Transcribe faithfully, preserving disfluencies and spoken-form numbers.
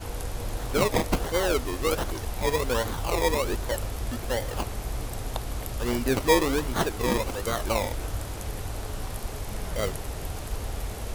Don't terribly rusted. I don't know. I don't know this car. These cars. I mean, this motor wasn't sitting around for that long. Uh,